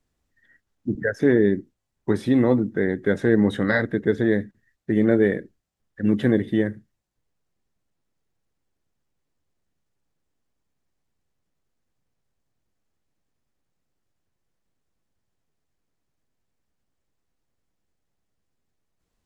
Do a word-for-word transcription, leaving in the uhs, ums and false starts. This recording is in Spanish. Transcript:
Y te hace, pues sí, ¿no? Te, te hace emocionarte, te hace, te llena de, de mucha energía.